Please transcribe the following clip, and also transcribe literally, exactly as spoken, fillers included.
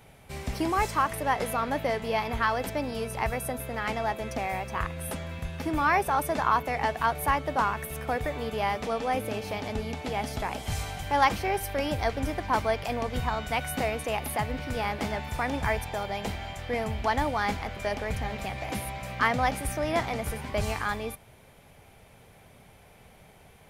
Kumar talks about Islamophobia and how it's been used ever since the nine eleven terror attacks. Kumar is also the author of Outside the Box, Corporate Media, Globalization, and the U P S Strike. Her lecture is free and open to the public and will be held next Thursday at seven p m in the Performing Arts Building, room one oh one at the Boca Raton campus. I'm Alexis Toledo, and this has been your ON News.